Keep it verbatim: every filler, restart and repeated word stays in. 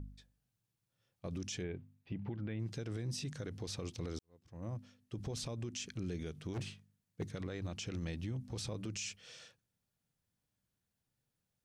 aduce tipuri de intervenții care pot să ajute la rezolvarea problemelor, tu poți să aduci legături pe care le ai în acel mediu, poți să aduci